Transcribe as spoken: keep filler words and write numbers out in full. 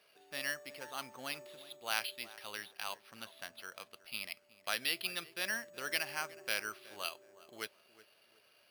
Thinner because I'm going to splash these colors out from the center of the painting. By making them thinner, they're going to have better flow. With